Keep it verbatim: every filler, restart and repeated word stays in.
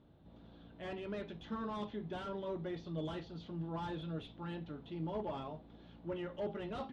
And you may have to turn off your download based on the license from Verizon or Sprint or T-Mobile when you're opening up